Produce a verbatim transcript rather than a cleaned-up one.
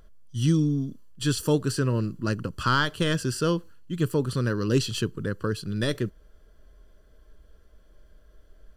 you just focusing on like the podcast itself, you can focus on that relationship with that person, and that could